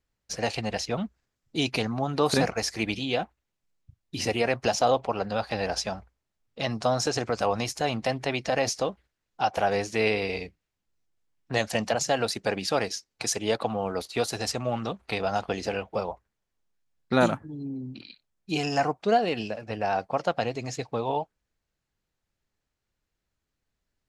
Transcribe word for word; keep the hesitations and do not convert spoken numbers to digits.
tercera generación y que el mundo se Sí. reescribiría y sería reemplazado por la nueva generación. Entonces el protagonista intenta evitar esto a través de, de enfrentarse a los hipervisores, que sería como los dioses de ese mundo que van a actualizar el juego. Y, Claro. y en la ruptura del- de la cuarta pared en ese juego